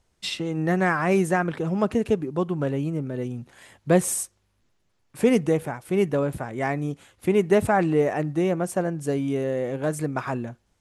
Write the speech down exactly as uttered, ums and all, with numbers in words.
مش ان انا عايز اعمل كده، هما كده كده بيقبضوا ملايين الملايين. بس فين الدافع؟ فين الدوافع يعني؟ فين الدافع لأندية مثلا زي غزل المحلة؟